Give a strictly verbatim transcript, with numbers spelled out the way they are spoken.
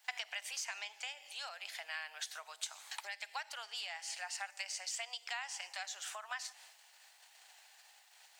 que precisamente dio origen a nuestro bocho. Durante cuatro días las artes escénicas en todas sus formas